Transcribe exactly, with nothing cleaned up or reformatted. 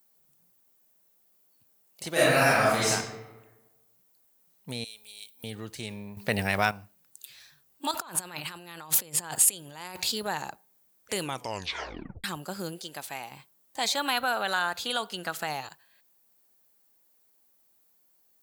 ที่เป็นหน้าออฟฟิศมีมีมีรูทีนเป็นยังไงบ้างเมื่อก่อนสมัยทำงานออฟฟิศอะสิ่งแรกที่แบบตื่นมาตอนเช้าทำก็คือกินกาแฟแต่เชื่อไหมเวลาที่เรากินกาแฟ